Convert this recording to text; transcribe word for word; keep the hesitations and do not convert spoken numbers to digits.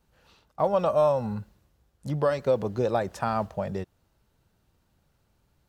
I want to, um, you bring up a good like time point that